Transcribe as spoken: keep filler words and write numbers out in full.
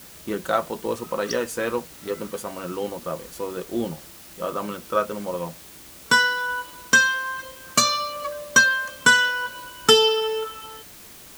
y el capo, todo eso para allá, y cero, y ya empezamos en el uno otra vez. Eso de uno, y ahora damos en el traste número dos.